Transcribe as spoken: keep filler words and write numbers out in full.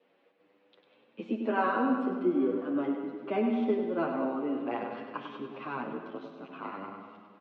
Es i draw at y dyn a mae ugain llyfr ar ôl i'r ferch allu cael dros yr haf.